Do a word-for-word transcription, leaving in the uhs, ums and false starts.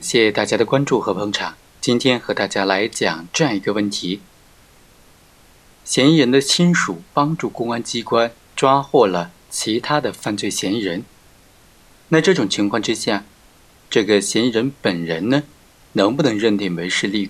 谢谢大家的关注和捧场。今天和大家来讲这样一个问题：嫌疑人的亲属帮助公安机关抓获了其他的犯罪嫌疑人，那这种情况之下，这个嫌疑人本人呢，能不能认定为是立